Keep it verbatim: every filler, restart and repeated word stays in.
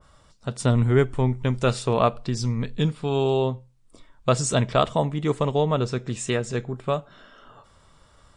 hat seinen Höhepunkt, nimmt das so ab diesem Info, was ist ein Klartraum-Video von Roma, das wirklich sehr, sehr gut war.